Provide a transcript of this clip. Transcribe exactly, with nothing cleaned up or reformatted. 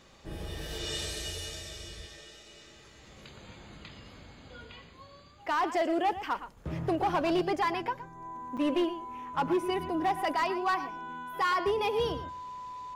का जरूरत था तुमको हवेली पे जाने का? दीदी, अभी सिर्फ तुम्हारा सगाई हुआ है, शादी नहीं।